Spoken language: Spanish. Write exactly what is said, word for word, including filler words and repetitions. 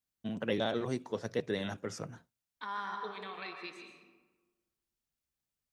mm, regalos y cosas que te den las personas. Ah, uy, no, re difícil.